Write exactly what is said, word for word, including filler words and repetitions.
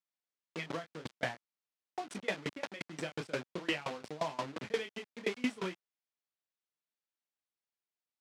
in retrospect. Once again, we can't make these episodes three hours long. They, they easily